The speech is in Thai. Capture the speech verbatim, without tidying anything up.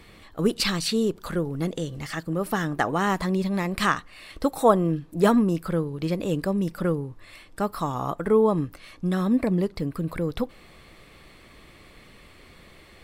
วิชาชีพครูนั่นเองนะคะคุณผู้ฟังแต่ว่าทั้งนี้ทั้งนั้นค่ะทุกคนย่อมมีครูดิฉันเองก็มีครูก็ขอร่วมน้อมรำลึกถึงคุณครูทุก